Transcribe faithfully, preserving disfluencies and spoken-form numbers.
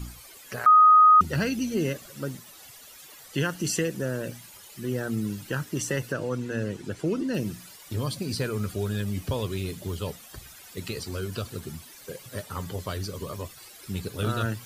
هاي دي du har inte sett um, du har inte sett it on the, the phone then? You must need to set it on the phone, and then when you pull away it goes up, it gets louder, like it, it amplifies it or whatever to make it louder. Aye.